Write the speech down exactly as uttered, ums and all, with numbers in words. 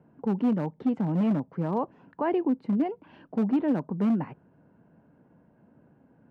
고기 넣기 전에 넣고요. 꽈리고추는 고기를 넣고 맨 마지막에